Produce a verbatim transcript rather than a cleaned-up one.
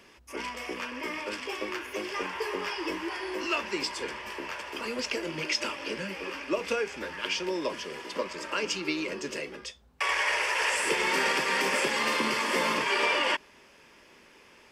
Love these two. I always get them mixed up, you know. Lotto from the National Lottery sponsors I T V Entertainment.